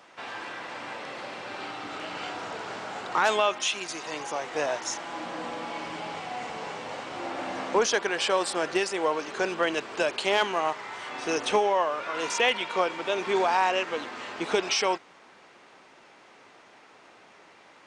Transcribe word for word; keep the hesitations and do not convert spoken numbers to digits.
I love cheesy things like this. I wish I could have showed some at Disney World, but you couldn't bring the, the camera to the tour, or they said you could, but then people had it, but you couldn't show